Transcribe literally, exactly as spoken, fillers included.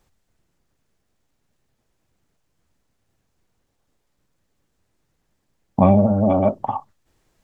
えー、あ、